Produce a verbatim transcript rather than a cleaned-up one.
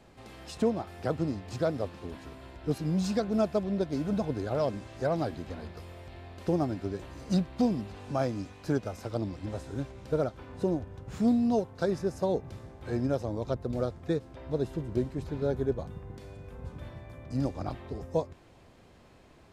人が逆に時間だったと思うんですよ。要するに短くなった分だけいろんなことやら、やらないといけないと。トーナメントでいっぷんまえに釣れた魚もいますよね。だからその糞の大切さを皆さん分かってもらって、また一つ勉強していただければいいのかなとは